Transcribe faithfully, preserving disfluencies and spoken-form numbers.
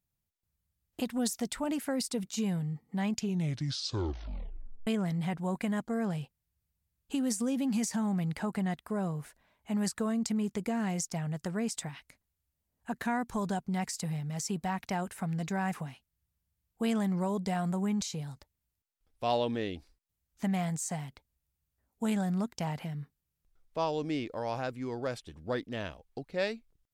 It was the twenty-first of June, nineteen eighty-seven. Waylon had woken up early. He was leaving his home in Coconut Grove and was going to meet the guys down at the racetrack. A car pulled up next to him as he backed out from the driveway. Waylon rolled down the windshield. "Follow me," the man said. Waylon looked at him. "Follow me or I'll have you arrested right now, okay?"